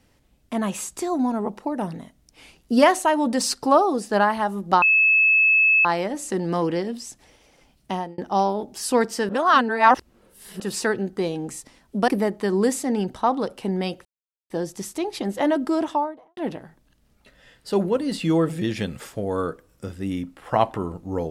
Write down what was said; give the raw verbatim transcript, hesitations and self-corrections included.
and I still want to report on it. Yes, I will disclose that I have bias and motives and all sorts of to certain things, but that the listening public can make those distinctions, and a good hard editor. So what is your vision for the proper role